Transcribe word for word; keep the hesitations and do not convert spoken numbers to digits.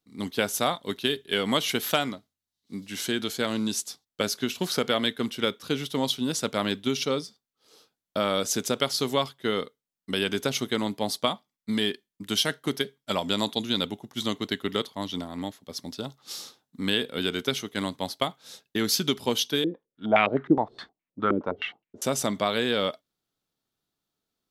Donc, il y a ça, ok. Et euh, moi, je suis fan du fait de faire une liste. Parce que je trouve que ça permet, comme tu l'as très justement souligné, ça permet deux choses. Euh, c'est de s'apercevoir que bah, y a des tâches auxquelles on ne pense pas, mais de chaque côté. Alors, bien entendu, il y en a beaucoup plus d'un côté que de l'autre, hein, généralement, il ne faut pas se mentir. Mais il euh, y a des tâches auxquelles on ne pense pas. Et aussi de projeter la récurrence de la tâche. Ça, ça me paraît... Euh,